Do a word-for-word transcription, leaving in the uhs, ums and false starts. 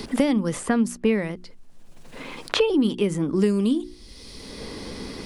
Then, with some spirit, "Jamie isn't loony."